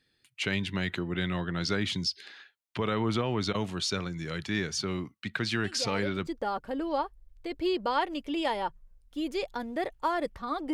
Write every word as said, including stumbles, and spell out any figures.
change maker within organizations, but I was always overselling the idea. So because you're excited about दाखल हुआ ते फ्ही बाहर निकली आया कि जे अंदर हर थां